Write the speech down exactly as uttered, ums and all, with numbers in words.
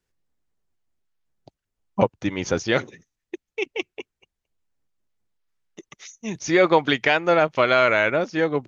Optimización. Sigo complicando las palabras, ¿no? Sigo